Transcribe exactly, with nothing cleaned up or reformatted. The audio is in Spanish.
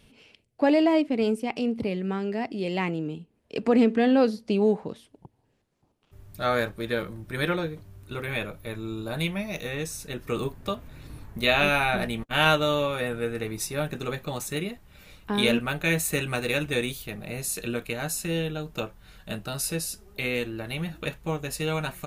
¿Cuál es la diferencia entre el manga y el anime? Eh, Por ejemplo, en los dibujos. A ver, mira, primero lo, lo primero, el anime es el producto ya Ok. animado, eh, de televisión, que tú lo ves como serie, y Ah, el manga es el material de origen, es lo que hace el autor. Entonces, el anime es, por decirlo de alguna